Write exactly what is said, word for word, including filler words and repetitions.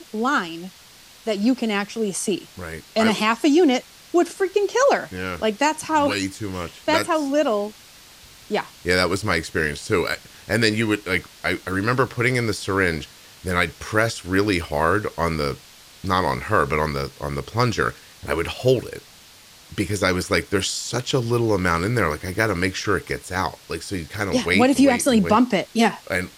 line that you can actually see. Right. And I, a half a unit would freaking kill her. Yeah. Like, that's how... Way too much. That's, that's how little... Yeah. Yeah, that was my experience, too. And then you would, like... I, I remember putting in the syringe, then I'd press really hard on the... Not on her, but on the on the plunger. And I would hold it. Because I was like, there's such a little amount in there. Like, I got to make sure it gets out. Like, so you kind of yeah. wait. What if you wait, accidentally wait. bump it? Yeah. And